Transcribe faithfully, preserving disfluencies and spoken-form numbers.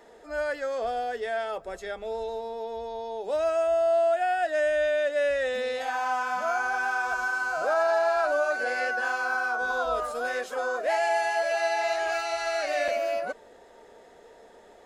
Почему?